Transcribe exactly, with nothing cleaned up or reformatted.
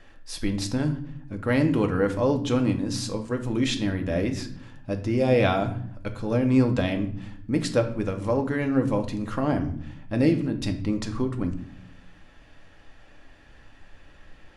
Spinster, a granddaughter of old John Innes of revolutionary days, a D A R, a colonial dame, mixed up with a vulgar and revolting crime, and even attempting to hoodwink.